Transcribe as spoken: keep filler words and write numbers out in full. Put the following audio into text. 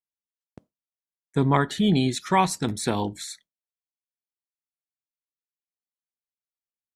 The Martinis cross themselves.